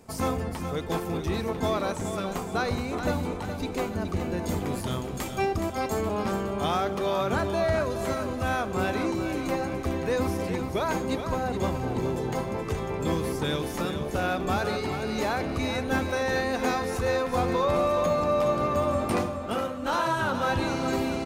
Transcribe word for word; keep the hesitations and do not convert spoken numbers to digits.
Foi confundir o coração, daí então fiquei na vida de ilusão. Agora Deus, Ana Maria, Deus te guarde para o amor. No céu Santa Maria, aqui na terra o seu amor.